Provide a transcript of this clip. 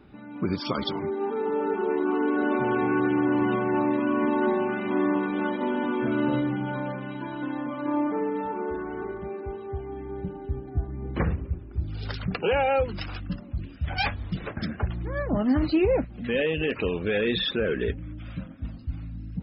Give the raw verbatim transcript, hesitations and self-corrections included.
with its light on. Hello? Oh, what happened to you? Very little, very slowly.